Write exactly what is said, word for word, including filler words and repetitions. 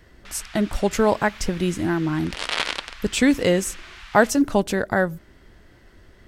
and cultural activities in our mind. The truth is, arts and culture are